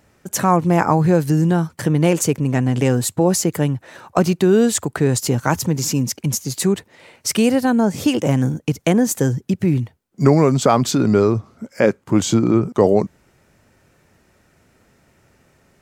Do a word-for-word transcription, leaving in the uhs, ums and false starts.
travlt med at afhøre vidner, kriminalteknikerne lavede sporsikring, og de døde skulle køres til Retsmedicinsk Institut, skete der noget helt andet et andet sted i byen. Nogenlunde samtidig med, at politiet går rundt